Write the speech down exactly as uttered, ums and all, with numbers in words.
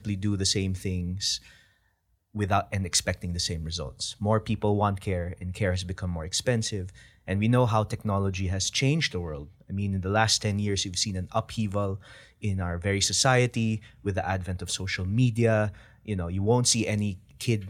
do the same things without and expecting the same results. More people want care, and care has become more expensive. And we know how technology has changed the world. I mean, in the last ten years, you've seen an upheaval in our very society with the advent of social media. You know, you won't see any kid